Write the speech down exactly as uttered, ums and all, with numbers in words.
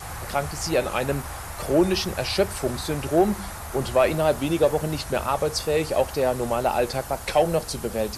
erkrankte sie an einem chronischen Erschöpfungssyndrom und war innerhalb weniger Wochen nicht mehr arbeitsfähig. Auch der normale Alltag war kaum noch zu bewältigen.